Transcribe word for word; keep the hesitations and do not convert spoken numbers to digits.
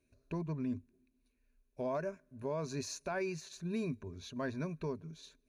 todo limpo. Ora, vós estáis limpos, mas não todos.